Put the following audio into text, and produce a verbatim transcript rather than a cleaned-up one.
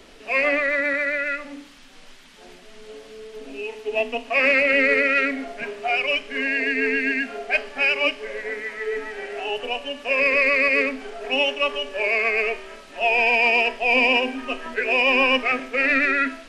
Rodra